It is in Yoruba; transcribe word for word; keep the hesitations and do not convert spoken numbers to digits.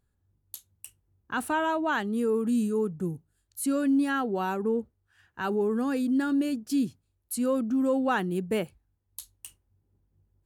Afárá wà ní orí odò tí ó ní àwọ̀ aró, àwòrán iná méjì tí ó dúró wà níbẹ̀.